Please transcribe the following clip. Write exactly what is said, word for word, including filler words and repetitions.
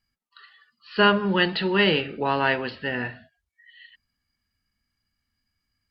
Some went away while I was there.